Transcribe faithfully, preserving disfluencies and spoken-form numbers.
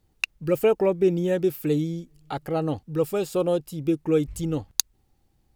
Blɔfɛ klɔ be nia be flɛi akra nɔ. Blɔfɛ sɔnɔ ti be klɔ iti nɔ.